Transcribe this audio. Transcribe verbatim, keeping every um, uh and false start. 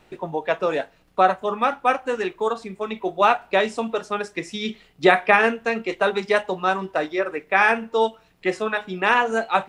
convocatoria. Para formar parte del coro sinfónico B U A P, que ahí son personas que sí ya cantan, que tal vez ya tomaron taller de canto, que son afinadas,